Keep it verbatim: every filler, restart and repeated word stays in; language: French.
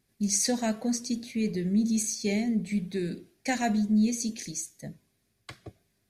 Il sera constitué de miliciens du de carabiniers cyclistes.